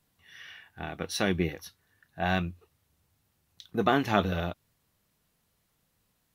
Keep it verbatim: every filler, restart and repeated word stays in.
Uh, but so be it. Um, the band had a